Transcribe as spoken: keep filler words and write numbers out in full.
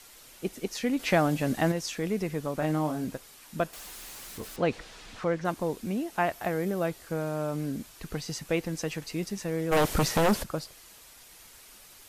it's it's really challenging and it's really difficult, I know. And but like, for example, me, I, I really like um, to participate in such activities. I really like pre-sales because